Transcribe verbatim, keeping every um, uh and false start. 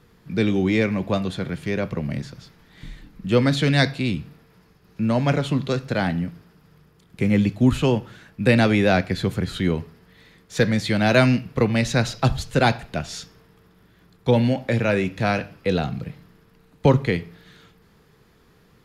del gobierno cuando se refiere a promesas. Yo mencioné aquí, no me resultó extraño que en el discurso de Navidad que se ofreció se mencionaran promesas abstractas como erradicar el hambre. ¿Por qué?